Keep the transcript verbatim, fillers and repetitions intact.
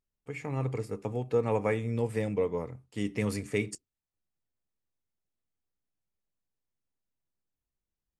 Apaixonada por essa cidade. Tá voltando, ela vai em novembro agora, que tem os enfeites.